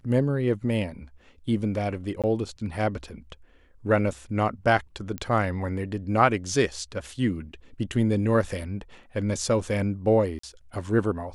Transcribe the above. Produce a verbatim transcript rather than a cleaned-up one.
memory of man, even that of the oldest inhabitant, runneth not back to the time when there did not exist a feud between the North End and the South End boys of Rivermouth.